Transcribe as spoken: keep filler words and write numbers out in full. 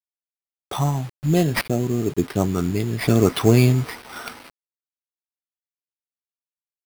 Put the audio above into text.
Paul, Minnesota to become the Minnesota Twins.